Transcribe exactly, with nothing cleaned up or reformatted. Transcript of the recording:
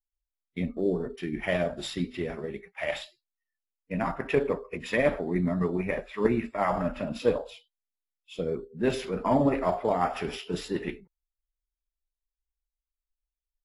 in order to have the C T I-rated capacity. In our particular example, remember, we had three five hundred ton cells. So this would only apply to a specific